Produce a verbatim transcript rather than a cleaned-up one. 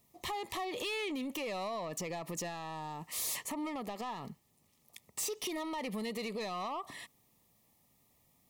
팔팔일 님께요. 제가 보자. 선물로다가 치킨 한 마리 보내드리고요.